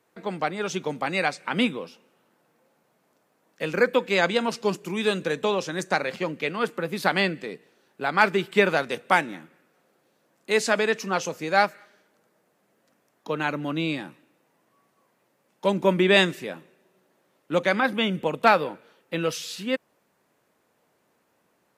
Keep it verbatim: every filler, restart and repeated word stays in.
Compañeros y compañeras, amigos, el reto que habíamos construido entre todos en esta región, que no es precisamente la más de izquierdas de España, es haber hecho una sociedad con armonía, con convivencia. Lo que más me ha importado en los siete